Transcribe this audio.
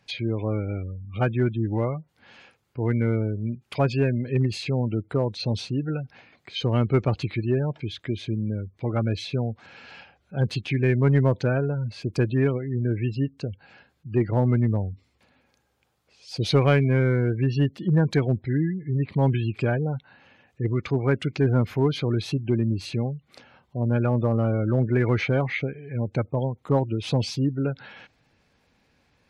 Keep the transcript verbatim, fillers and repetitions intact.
sur euh, Radio Divois pour une, une troisième émission de Cordes sensibles qui sera un peu particulière puisque c'est une programmation intitulée Monumentale, c'est-à-dire une visite des grands monuments. Ce sera une visite ininterrompue, uniquement musicale, et vous trouverez toutes les infos sur le site de l'émission en allant dans l'onglet Recherche et en tapant Cordes sensibles